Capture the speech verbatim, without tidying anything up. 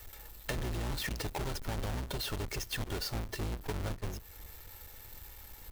Elle devient ensuite correspondante sur des questions de santé pour le magazine.